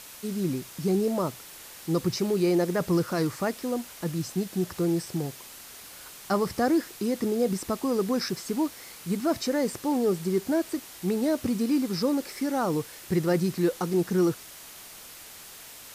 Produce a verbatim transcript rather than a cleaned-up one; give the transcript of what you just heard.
И Вилли, я не маг, но почему я иногда полыхаю факелом, объяснить никто не смог. А во-вторых, и это меня беспокоило больше всего, едва вчера исполнилось девятнадцать, меня определили в жены к Фиралу, предводителю огнекрылых